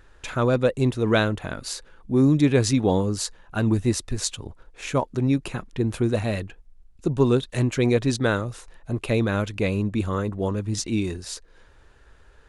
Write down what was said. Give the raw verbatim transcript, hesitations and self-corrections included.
however, into the roundhouse, wounded as he was, and with his pistol shot the new captain through the head, the bullet entering at his mouth and came out again behind one of his ears.